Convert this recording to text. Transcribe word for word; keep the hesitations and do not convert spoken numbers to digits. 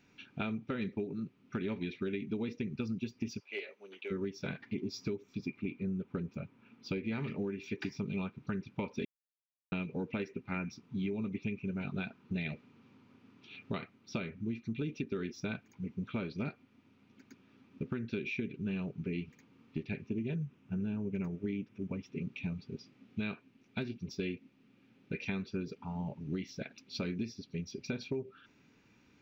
Um, very important, pretty obvious really. The waste ink doesn't just disappear when you do a reset, it is still physically in the printer. So if you haven't already fitted something like a printed potty um, or replaced the pads, you want to be thinking about that now. Right, so we've completed the reset, we can close that. The printer should now be detected again, and now we're going to read the waste ink counters. Now, as you can see, the counters are reset, so this has been successful.